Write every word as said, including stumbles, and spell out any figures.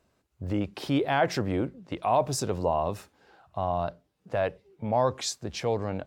The key attribute, the opposite of love, uh, that marks the children